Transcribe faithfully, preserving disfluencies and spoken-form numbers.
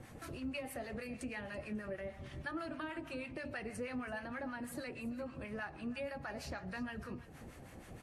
India celebrate ചെയ്യാണ് ഇന്നിവിടെ. നമ്മൾ ഒരുപാട് കേട്ട് പരിചയമുള്ള നമ്മുടെ മനസ്സിൽ ഇന്നും ഉള്ള ഇന്ത്യയുടെ പല ശബ്ദങ്ങൾക്കും